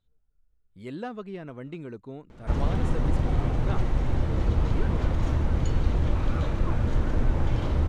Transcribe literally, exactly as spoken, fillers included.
எல்லா வகையான வண்டிங்களுக்கும் தரமான சர்வீஸ் கொடுக்கறது தான்